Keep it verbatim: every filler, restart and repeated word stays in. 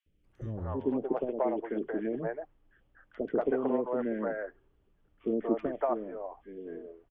Οπότε είμαστε πάρα πολύ περιμένοι. Κάθε χρόνο έχουμε στο επιτάφιο